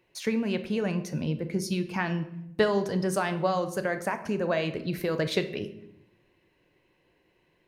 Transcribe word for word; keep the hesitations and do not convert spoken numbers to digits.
extremely appealing to me because you can build and design worlds that are exactly the way that you feel they should be.